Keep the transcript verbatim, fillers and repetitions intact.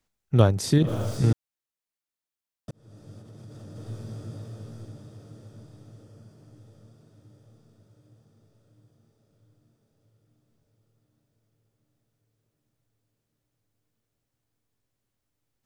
暖气，嗯